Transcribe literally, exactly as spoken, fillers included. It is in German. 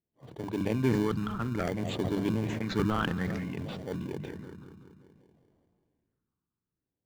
Auf dem Gelände wurden Anlagen zur Gewinnung von Solarenergie installiert.